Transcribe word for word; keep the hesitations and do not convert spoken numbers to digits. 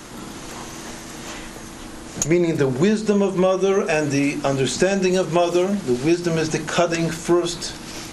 Meaning the wisdom of mother and the understanding of mother. The wisdom is the cutting first